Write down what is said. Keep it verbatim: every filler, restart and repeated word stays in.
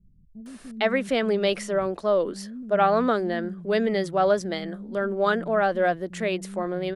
Every family makes their own clothes, but all among them, women as well as men, learn one or other of the trades formerly